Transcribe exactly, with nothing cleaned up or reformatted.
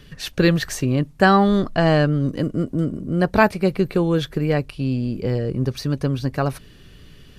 Esperemos que sim. Então, um, na prática, aquilo que eu hoje queria aqui, uh, ainda por cima estamos naquela